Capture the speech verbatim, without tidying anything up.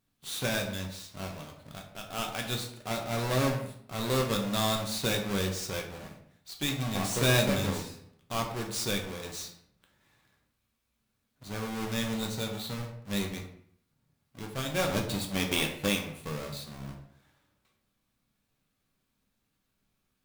sadness. I don't know. I, I, I just, I, I love, I love a non-segue segue. Speaking of awkward sadness, segues. awkward segues. Is that what we're naming this episode? Maybe. You'll find out. That just may be a thing for us.